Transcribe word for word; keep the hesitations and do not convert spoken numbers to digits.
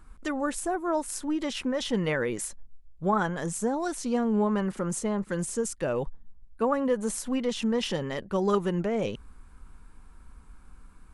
There were several Swedish missionaries, one a zealous young woman from San Francisco, going to the Swedish mission at Golovin Bay.